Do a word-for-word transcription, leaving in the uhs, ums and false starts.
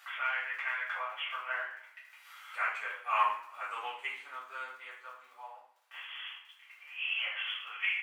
Decided to kind of collapse from there. Gotcha. Um, uh, the location of the V F W Hall? Yes, the V